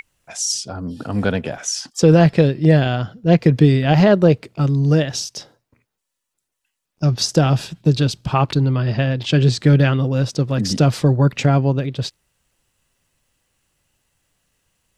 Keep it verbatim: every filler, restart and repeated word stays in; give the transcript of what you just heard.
Yes, I'm I'm gonna guess. So that could, yeah, that could be. I had like a list of stuff that just popped into my head. Should I just go down the list of like stuff for work travel that just